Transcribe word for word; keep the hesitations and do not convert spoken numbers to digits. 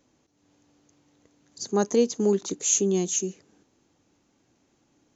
смотреть мультик щенячий